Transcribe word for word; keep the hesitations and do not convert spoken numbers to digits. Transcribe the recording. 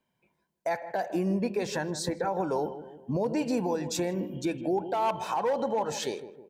একটা ইন্ডিকেশন, সেটা হলো মোদিজি বলছেন যে গোটা ভারতবর্ষে